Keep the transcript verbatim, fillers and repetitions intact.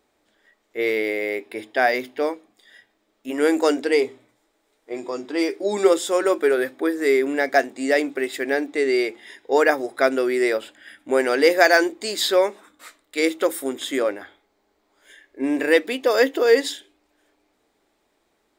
eh, que está esto. Y no encontré. Encontré uno solo, pero después de una cantidad impresionante de horas buscando videos. Bueno, les garantizo que esto funciona. Repito, esto es